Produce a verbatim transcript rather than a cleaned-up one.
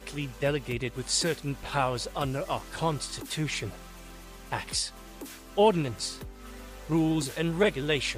delegated with certain powers under our Constitution, acts, ordinance, rules, and regulations.